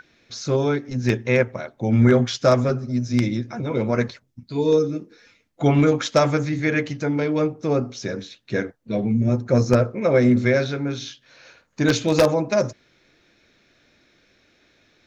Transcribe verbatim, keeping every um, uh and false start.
pessoa e dizer, epá, como eu gostava de... E dizia, ah não, eu moro aqui o ano todo, como eu gostava de viver aqui também o ano todo, percebes? Quero, de algum modo, causar, não é inveja, mas ter as pessoas à vontade.